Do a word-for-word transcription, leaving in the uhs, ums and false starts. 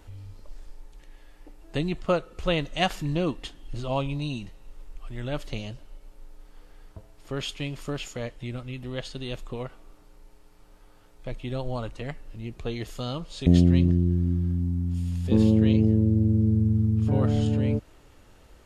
Then you put play an F note is all you need on your left hand. First string, first fret. You don't need the rest of the F chord. In fact, you don't want it there. And you play your thumb, sixth string, fifth string, fourth string,